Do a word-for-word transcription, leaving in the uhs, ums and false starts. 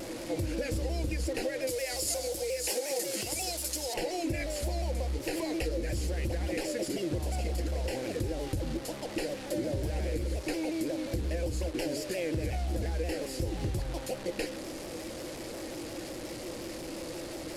Let's all get some bread and lay out somewhere it's warm. I'm over to a whole next floor, motherfucker. That's right, down there, sixteen rounds, keep the car running. Low, low, low, low, low, else don't understand that. Got else.